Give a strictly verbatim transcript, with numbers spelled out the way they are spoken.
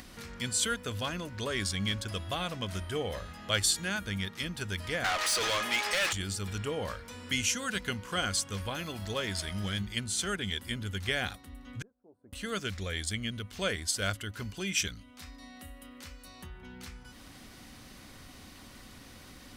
Insert the vinyl glazing into the bottom of the door by snapping it into the gaps along the edges of the door. Be sure to compress the vinyl glazing when inserting it into the gap. This will secure the glazing into place after completion.